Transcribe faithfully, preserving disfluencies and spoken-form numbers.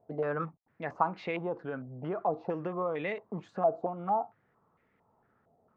Biliyorum. Ya sanki şey diye hatırlıyorum. Bir açıldı böyle üç saat sonra